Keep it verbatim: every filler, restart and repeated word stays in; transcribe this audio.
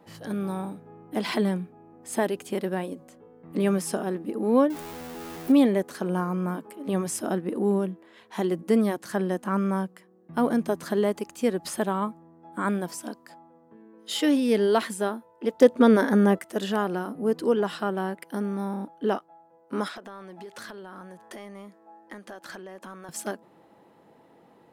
إنه الحلم صار كتير بعيد. اليوم السؤال بيقول مين اللي تخلى عنك؟ اليوم السؤال بيقول هل الدنيا تخلت عنك أو أنت تخليت كتير بسرعة عن نفسك؟ شو هي اللحظة اللي بتتمنى أنك ترجع لها وتقول لحالك أنه لا، ما حدا بيتخلى عن التاني، أنت تخليت عن نفسك؟